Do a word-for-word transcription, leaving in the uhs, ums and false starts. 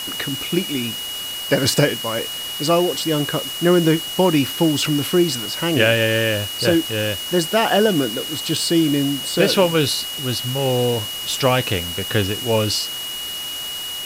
completely devastated by it is I watch the uncut, you know, when the body falls from the freezer that's hanging. Yeah, yeah, yeah. yeah so yeah, yeah. there's that element that was just seen in certain... This one was, was more striking because it was